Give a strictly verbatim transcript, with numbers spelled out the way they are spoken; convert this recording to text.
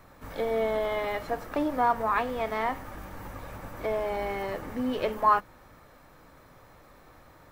فد قيمة معينة بالماركة.